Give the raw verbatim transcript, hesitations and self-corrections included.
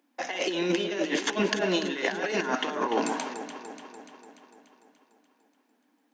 È in via del Fontanile Arenato a Roma.